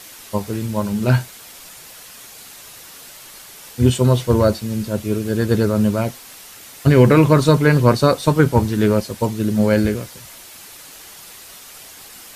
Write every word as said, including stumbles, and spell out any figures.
भोकलिन बनाउँला। Thank you so much for watching इन साथीहरू, धेरै धेरै धन्यवाद। अनि होटल खर्च प्लेन खर्च सबै पब्जीले गर्छ, पब्जीले मोबाइलले गर्छ।